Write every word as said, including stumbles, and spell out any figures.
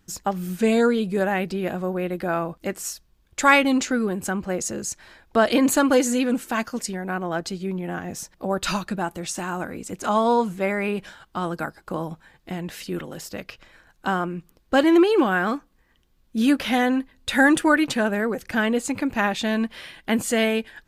a very good idea of a way to go. It's tried and true in some places, but in some places even faculty are not allowed to unionize or talk about their salaries. It's all very oligarchical and feudalistic. Um, but in the meanwhile, you can turn toward each other with kindness and compassion and say,